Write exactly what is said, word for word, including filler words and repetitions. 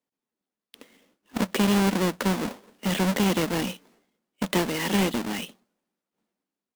Aukera hor daukagu, erronka ere bai, eta beharra ere bai.